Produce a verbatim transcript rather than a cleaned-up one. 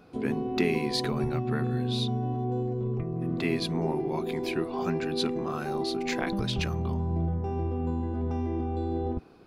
Spent days going up rivers, and days more walking through hundreds of miles of trackless jungle.